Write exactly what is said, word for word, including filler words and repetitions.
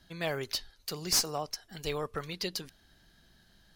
He married, to Liselott, and they were permitted to